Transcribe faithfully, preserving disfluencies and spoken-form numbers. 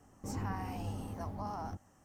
ใช่แล้วก็